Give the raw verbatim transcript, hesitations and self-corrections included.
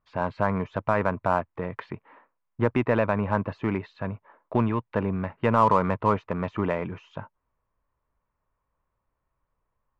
sään sängyssä päivän päätteeksi ja piteleväni häntä sylissäni, kun juttelimme ja nauroimme toistemme syleilyssä.